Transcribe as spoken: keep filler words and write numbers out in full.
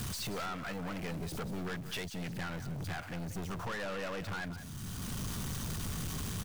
to, um, I didn't want to get into this, but we were chasing it down as it was happening, is these recorded L A Times